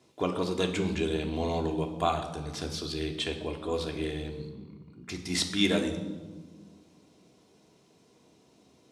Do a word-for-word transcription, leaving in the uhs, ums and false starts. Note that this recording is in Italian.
Qualcosa da aggiungere, monologo a parte, nel senso se c'è qualcosa che, che ti ispira di...